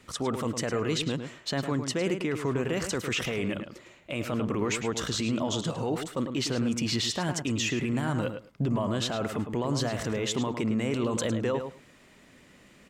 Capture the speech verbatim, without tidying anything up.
Verdacht worden van terrorisme zijn voor een tweede keer voor de rechter verschenen. Een van de broers wordt gezien als het hoofd van Islamitische Staat in Suriname. De mannen zouden van plan zijn geweest om ook in Nederland en België